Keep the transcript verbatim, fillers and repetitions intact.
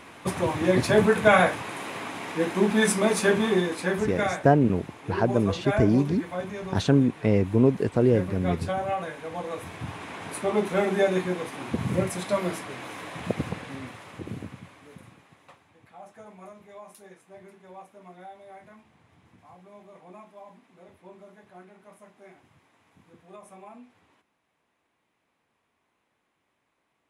दोस्तों ये छह फीट का है, ये टू पيس में छह फीट का है. استنوا لحد ما الشتاء يجي عشان جنود ايطاليا يتجمدوا. अच्छा राड है जबरदस्त. इसको भी थ्रेड दिया देखिए दोस्तों, थ्रेड सिस्टम है इसको. खासकर मरल के वास्ते, स्नैक हिट के वास्ते मंगाया मैं आइटम. आप लोग अगर होना तो आप डायरेक्ट फोन करके कांटेक्ट कर सकते हैं. ये पूरा सामान